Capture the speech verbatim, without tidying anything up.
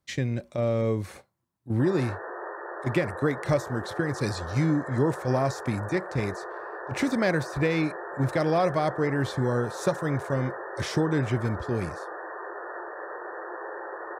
of really, again, a great customer experience as you, your philosophy dictates. The truth of the matter is today, we've got a lot of operators who are suffering from a shortage of employees.